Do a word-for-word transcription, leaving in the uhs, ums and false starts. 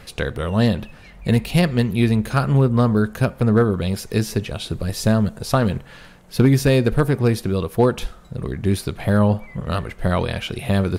disturb their land. An encampment using cottonwood lumber cut from the riverbanks is suggested by Simon. So we can say the perfect place to build a fort. It'll reduce the peril, or how much peril we actually have at